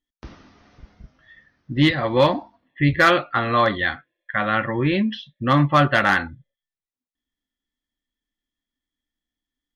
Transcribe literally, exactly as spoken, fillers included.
Dia bo, fica'l en l'olla, que de roïns no en faltaran.